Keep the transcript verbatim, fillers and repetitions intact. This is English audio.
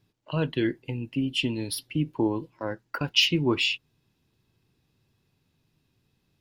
Other indigenous people are Kacchiwasi.